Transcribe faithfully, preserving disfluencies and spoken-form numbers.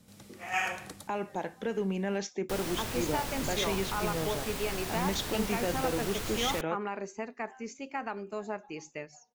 Al parc predomina l'estepa arbustiva, baixa i espinosa, amb més quantitat d'arbustos xarop. Amb la recerca artística d'ambdós artistes.